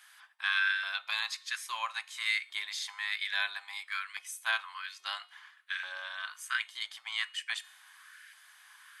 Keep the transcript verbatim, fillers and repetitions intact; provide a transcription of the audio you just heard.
Ee, ben açıkçası oradaki gelişimi, ilerlemeyi görmek isterdim. O yüzden e, sanki iki bin yetmiş beş